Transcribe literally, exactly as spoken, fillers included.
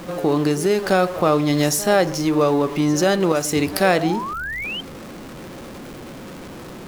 Kuongezeka kwa unyanyasaji wa wapinzani wa serikali